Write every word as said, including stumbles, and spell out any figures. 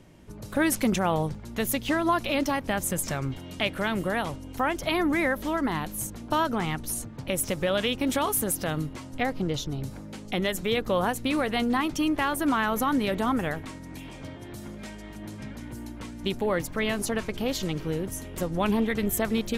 cruise control, the SecureLock anti-theft system, a chrome grille, front and rear floor mats, fog lamps, a stability control system, air conditioning, and this vehicle has fewer than nineteen thousand miles on the odometer. The Ford's pre-owned certification includes the one hundred seventy-two